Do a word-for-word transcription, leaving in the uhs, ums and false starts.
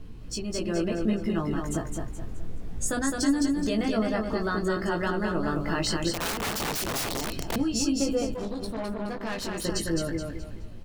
Çin'de görmek mümkün olmakta. Sanatçının genel olarak kullandığı kavramlar olan karşılık, bu işinde de bulut formunda karşımıza çıkıyor.